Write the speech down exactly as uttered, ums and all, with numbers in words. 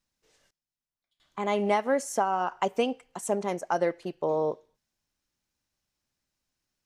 And I never saw I think sometimes other people